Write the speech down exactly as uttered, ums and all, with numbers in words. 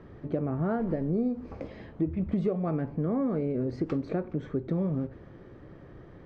Camarades, amis, depuis plusieurs mois maintenant, et c'est comme cela que nous souhaitons